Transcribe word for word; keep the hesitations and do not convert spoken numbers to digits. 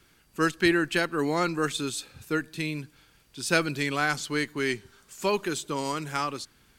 First Peter chapter one, verses thirteen to seventeen. Last week we focused on how to